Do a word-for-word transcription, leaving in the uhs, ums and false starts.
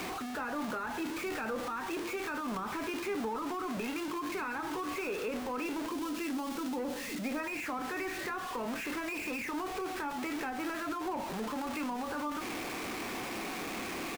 কারো গা টিপছে, কারো পা টিপছে, কারো মাথা টিপছে, বড় বড় বিল্ডিং করছে, আরাম করছে। এরপরই মুখ্যমন্ত্রীর মন্তব্য, যেখানে সরকারের স্টাফ কম সেখানে সেই সমস্ত স্টাফদের কাজে লাগানো হোক। মুখ্যমন্ত্রী মমতা বন্দ্যোপাধ্যায়